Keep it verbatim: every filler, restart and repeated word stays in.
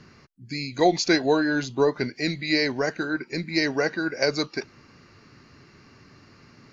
the Golden State Warriors broke an N B A record. N B A record adds up to